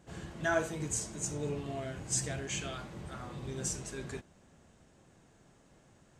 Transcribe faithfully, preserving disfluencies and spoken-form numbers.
Now I think it's it's a little more scattershot. Um, we listen to good